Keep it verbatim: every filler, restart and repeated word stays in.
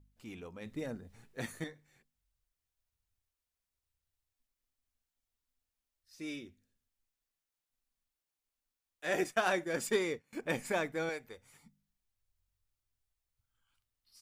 Kilo, ¿me entiendes? Sí, exacto, sí, exactamente.